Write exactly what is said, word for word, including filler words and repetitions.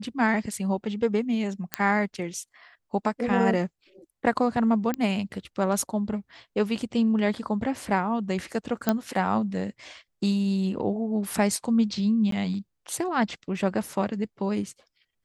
de marca, assim, roupa de bebê mesmo, Carters, roupa Uhum. cara, pra colocar numa boneca. Tipo, elas compram. Eu vi que tem mulher que compra fralda e fica trocando fralda, e ou faz comidinha e, sei lá, tipo, joga fora depois.